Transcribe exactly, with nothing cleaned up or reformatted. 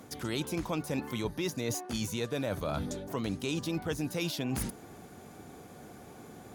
creating content for your business easier than ever. From engaging presentations